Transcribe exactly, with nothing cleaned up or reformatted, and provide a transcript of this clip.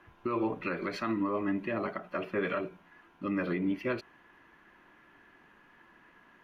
Luego regresan nuevamente a la capital federal, donde reinicia el